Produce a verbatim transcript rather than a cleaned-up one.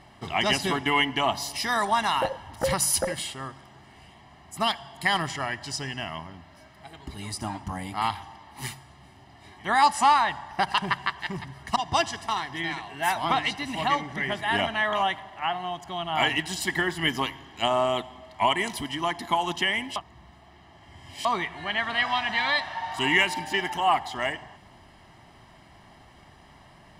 I Dust guess two. We're doing Dust. Sure, why not? Dust two, sure. It's not Counter-Strike, just so you know. Please don't break. Uh, They're outside. A bunch of times, dude. Now. That, but it didn't help crazy. because Adam yeah. and I were like, I don't know what's going on. I, it just occurs to me, it's like, uh, audience, would you like to call the change? Oh, whenever they want to do it. So you guys can see the clocks, right?